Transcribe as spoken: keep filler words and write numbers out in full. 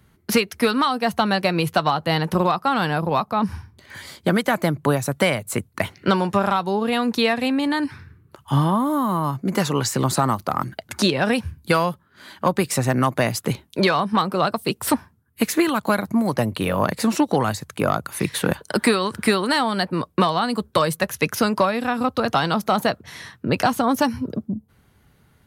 sitten kyllä mä oikeastaan melkein mistä vaan teen, että ruoka on aina ruokaa. Ja mitä temppuja sä teet sitten? No mun bravuuri on kieriminen. Aa, mitä sulle silloin sanotaan? Kieri. Joo. Opitko sä sen nopeasti? Joo, mä oon kyllä aika fiksu. Eikö villakoirat muutenkin ole? Eikö sun sukulaisetkin ole aika fiksuja? Kyllä, kyllä ne on, että me ollaan niinku toisteksi fiksuin koirarotu, että ainoastaan se, mikä se on se